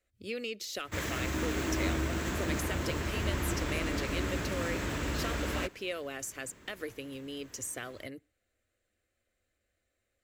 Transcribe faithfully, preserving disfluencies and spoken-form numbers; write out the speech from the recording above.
You need Shopify for retail. From accepting payments to managing inventory, Shopify P O S has everything you need to sell in